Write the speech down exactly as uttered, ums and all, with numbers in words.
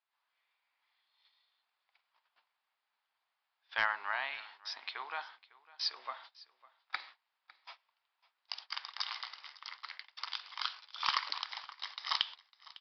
Farron Ray, St Kilda, Silver.